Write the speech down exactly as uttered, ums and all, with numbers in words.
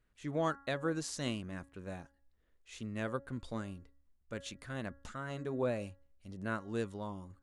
She warn't ever the same after that. She never complained, but she kind of pined away and did not live long.